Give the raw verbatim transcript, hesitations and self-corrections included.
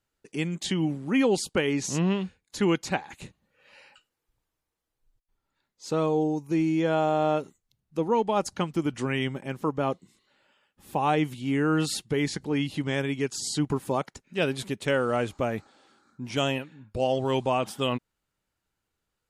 into real space mm-hmm. to attack. So the uh, the robots come through the dream, and for about five years, basically, humanity gets super fucked. Yeah, they just get terrorized by giant ball robots that